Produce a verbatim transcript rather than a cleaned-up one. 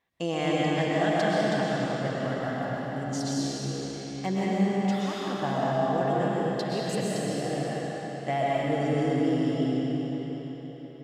And I'd love to talk a little bit more about what it means to you. And then talk about what are the types of data that really